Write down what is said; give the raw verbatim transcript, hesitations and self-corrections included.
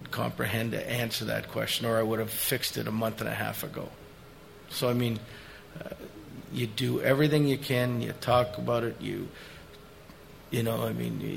comprehend to answer that question, or I would have fixed it a month and a half ago. So, I mean, uh, you do everything you can. You talk about it. You, you know, I mean,